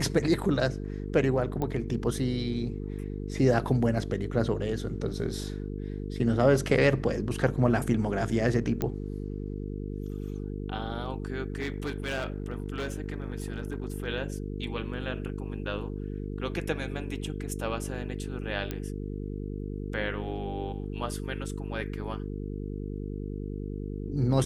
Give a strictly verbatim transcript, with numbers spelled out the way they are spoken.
películas, pero igual como que el tipo sí, sí da con buenas películas sobre eso. Entonces, si no sabes qué ver, puedes buscar como la filmografía de ese tipo. Ah, ok, ok. Pues mira, por ejemplo, ese que me mencionas de Goodfellas, igual me la han recomendado. Creo que también me han dicho que está basada en hechos reales, pero más o menos como de qué va. No